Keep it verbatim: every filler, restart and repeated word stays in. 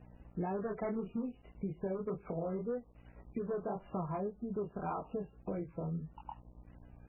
Leider kann ich nicht dieselbe Freude über das Verhalten des Rates äußern.